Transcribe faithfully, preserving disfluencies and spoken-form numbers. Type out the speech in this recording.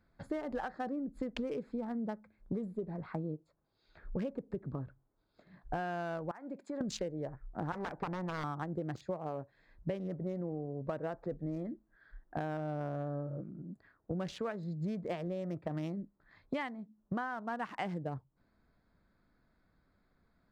ساعد الآخرين تصير تلاقي في عندك لذة بهالحياة وهيك بتكبر. آه وعندي كتير مشاريع. هلأ كمان عندي مشروع بين لبنان وبرات لبنان، آه ومشروع جديد إعلامي كمان، يعني ما ما رح أهدى.